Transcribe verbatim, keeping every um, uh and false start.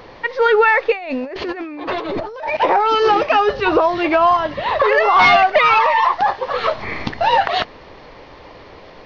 actually working! This is amazing. Look at Carolyn, look how it's just holding on!